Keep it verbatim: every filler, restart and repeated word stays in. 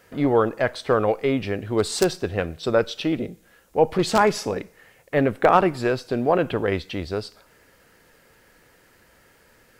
You were an external agent who assisted him, so that's cheating. Well, precisely. And if God exists and wanted to raise Jesus,